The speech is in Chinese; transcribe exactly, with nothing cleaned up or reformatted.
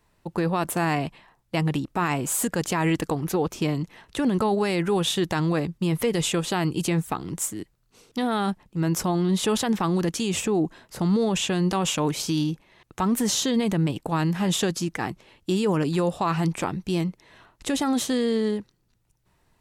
我规划在两个礼拜四个假日的工作天，就能够为弱势单位免费的修缮一间房子。那你们从修缮房屋的技术，从陌生到熟悉，房子室内的美观和设计感也有了优化和转变，就像是